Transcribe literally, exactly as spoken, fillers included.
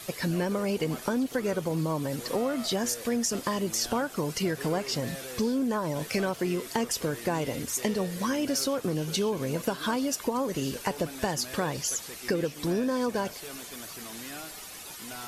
that commemorate an unforgettable moment or just bring some added sparkle to your collection, Blue Nile can offer you expert guidance and a wide assortment of jewelry of the highest quality at the best price. Go to Blue Nile dot com.